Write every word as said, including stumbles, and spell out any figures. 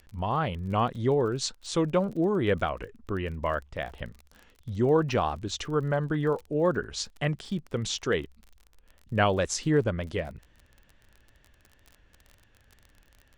Mine, not yours, so don't worry about it, Brian barked at him. Your job is to remember your orders and keep them straight. Now let's hear them again.